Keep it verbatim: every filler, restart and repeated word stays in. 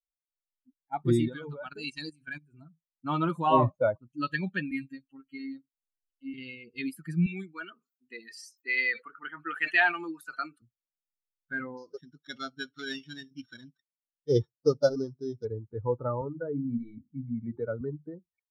Ah, pues sí, pero tu parte de ediciones diferentes, ¿no? No, no lo he jugado. Exacto. Lo tengo pendiente porque eh, he visto que es muy bueno. Este, porque, por ejemplo, G T A no me gusta tanto. Pero siento que Red Dead Redemption es diferente. Es totalmente diferente. Es otra onda y, y literalmente